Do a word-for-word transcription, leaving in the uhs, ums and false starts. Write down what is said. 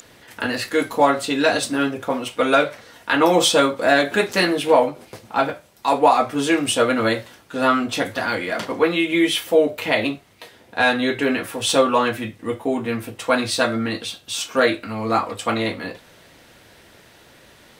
and it's good quality, let us know in the comments below. And also, uh, good thing as well, I've, I, well, I presume so anyway, because I haven't checked it out yet, but when you use four K, and you're doing it for so long, if you're recording for twenty-seven minutes straight and all that, or twenty-eight minutes,